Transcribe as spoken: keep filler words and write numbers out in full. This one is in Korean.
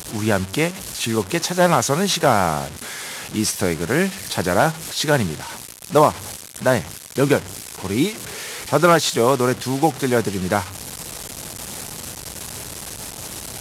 우리 함께 즐겁게 찾아 나서는 시간, 이스터 에그를 찾아라 시간입니다. 너와 나의 연결고리. 다들 아시죠? 노래 두 곡 들려드립니다.